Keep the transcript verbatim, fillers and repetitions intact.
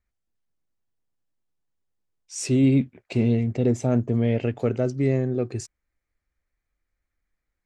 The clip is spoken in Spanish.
Sí, qué interesante. Me recuerdas bien lo que